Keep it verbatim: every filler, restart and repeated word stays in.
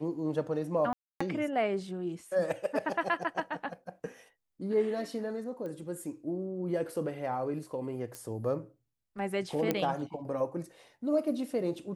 Um, um japonês morre. É um sacrilégio isso. É. E aí na China é a mesma coisa. Tipo assim, o yakisoba é real, eles comem yakisoba. Mas é Come carne diferente. com brócolis. Não é que é diferente. O